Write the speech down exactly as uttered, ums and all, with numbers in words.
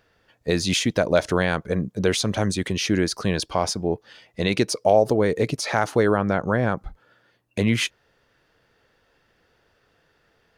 is you shoot that left ramp, and there's sometimes you can shoot it as clean as possible, and it gets all the way, it gets halfway around that ramp, and you sh-